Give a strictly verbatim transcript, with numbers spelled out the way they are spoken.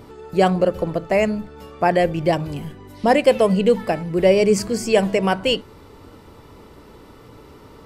yang berkompeten pada bidangnya. Mari ketong hidupkan budaya diskusi yang tematik.